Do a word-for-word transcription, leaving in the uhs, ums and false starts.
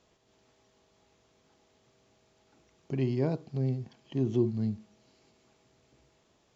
приятные лизуны